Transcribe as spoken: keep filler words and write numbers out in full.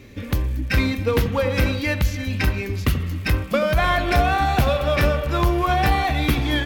be the way it seems, but I love the way you